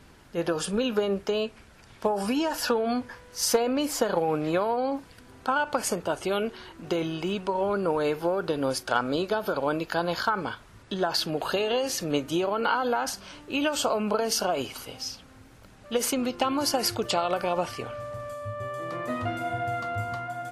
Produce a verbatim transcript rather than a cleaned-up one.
de dos mil veinte por vía Zoom se reunió para presentación del libro nuevo de nuestra amiga Verónica Nehama. Las mujeres me dieron alas y los hombres raíces. Les invitamos a escuchar la grabación.